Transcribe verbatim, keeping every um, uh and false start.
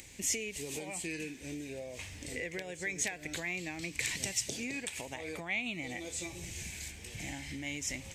seed. It really brings out the grain, though. I mean, God, that's beautiful, that grain in it. Yeah, amazing.